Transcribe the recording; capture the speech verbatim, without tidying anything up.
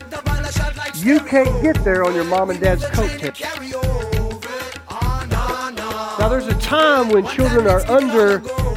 You can't get there on your mom and dad's coattail. Now there's a time when children are under